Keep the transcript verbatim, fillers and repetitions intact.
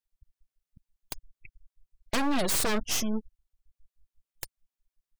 Enye sɔtsu.